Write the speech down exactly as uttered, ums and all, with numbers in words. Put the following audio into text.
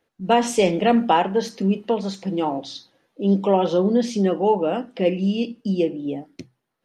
Va ser en gran part destruït pels espanyols, inclosa una sinagoga que allí hi havia.